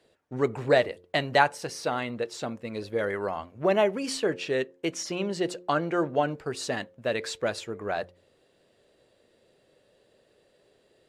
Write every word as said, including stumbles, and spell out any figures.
regret it, and that's a sign that something is very wrong. When I research it, it seems it's under one percent that express regret.